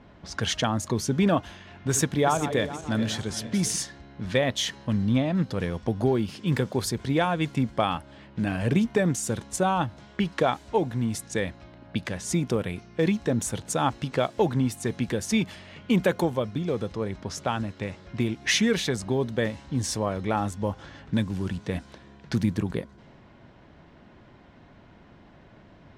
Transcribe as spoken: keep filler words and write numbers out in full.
s krščansko vsebino, da se prijavite na naš razpis. Več o njem, torej o pogojih in kako se prijaviti, pa na ritemsrca pika ognjisce pika si, torej ritemsrca pika ognjisce pika si in tako vabilo, da torej postanete del širše zgodbe in svojo glasbo nagovorite tudi druge.